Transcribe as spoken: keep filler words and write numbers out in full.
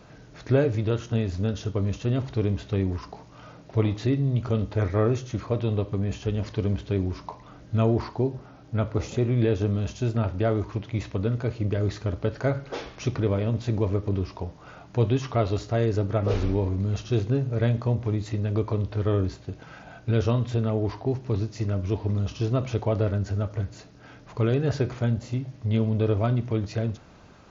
W tle widoczne jest wnętrze pomieszczenia, w którym stoi łóżko. Policyjni kontrterroryści wchodzą do pomieszczenia, w którym stoi łóżko. Na łóżku, na pościeli leży mężczyzna w białych krótkich spodenkach i białych skarpetkach, przykrywający głowę poduszką. Poduszka zostaje zabrana z głowy mężczyzny ręką policyjnego kontrterrorysty. Leżący na łóżku w pozycji na brzuchu mężczyzna przekłada ręce na plecy. W kolejnej sekwencji nieumundurowani policjanci